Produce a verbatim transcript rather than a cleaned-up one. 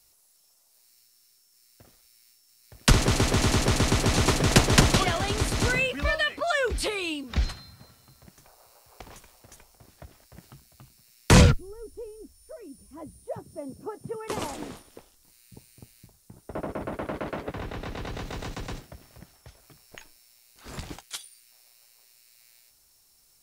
Killing spree for the blue team! The blue team's streak has just been put to an end.